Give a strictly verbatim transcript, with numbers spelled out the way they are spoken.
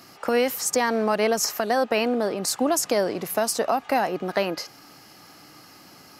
K F-stjernen måtte ellers forlade banen med en skulderskade i det første opgør i den rent